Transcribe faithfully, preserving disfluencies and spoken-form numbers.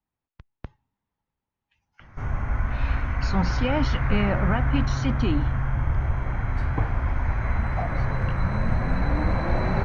Son siège est Rapid City.